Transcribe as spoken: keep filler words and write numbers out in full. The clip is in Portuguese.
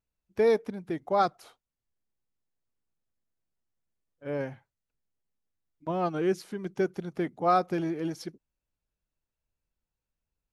T trinta e quatro? É. Mano, esse filme T trinta e quatro, ele, ele se.